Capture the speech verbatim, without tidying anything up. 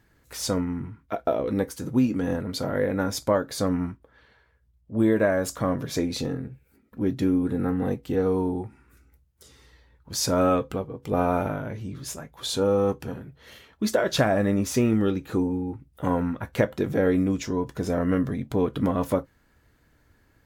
some, uh, next to the weed man, I'm sorry, and I sparked some weird ass conversation with dude, and I'm like, yo, what's up, blah, blah, blah. He was like, what's up? And we started chatting, and he seemed really cool. Um, I kept it very neutral because I remember he pulled the motherfucker.